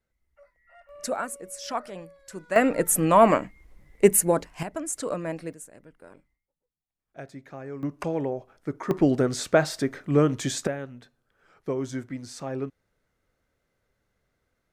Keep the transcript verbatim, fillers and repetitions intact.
To us, it's shocking. To them, it's normal. It's what happens to a mentally disabled girl. At Ikayo Lutolo, the crippled and spastic learn to stand. Those who've been silent